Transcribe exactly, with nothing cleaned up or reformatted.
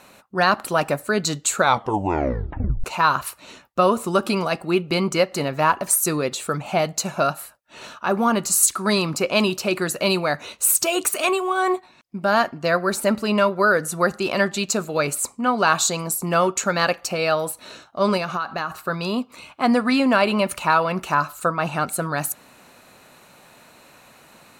wrapped like a frigid trout calf, both looking like we'd been dipped in a vat of sewage from head to hoof. I wanted to scream to any takers anywhere, "Steaks, anyone?" But there were simply no words worth the energy to voice, no lashings, no traumatic tales, only a hot bath for me, and the reuniting of cow and calf for my handsome rescue.